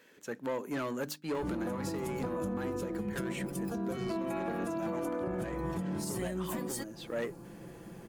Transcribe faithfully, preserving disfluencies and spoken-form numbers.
It's like, well, you know, let's be open. I always say, you know, mind's like a parachute. It doesn't look good if it's not open, right? So that humbleness, right?